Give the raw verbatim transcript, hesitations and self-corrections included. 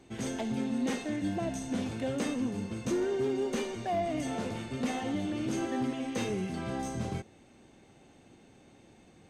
and you never let me go. Ooh, baby, now you're leaving me.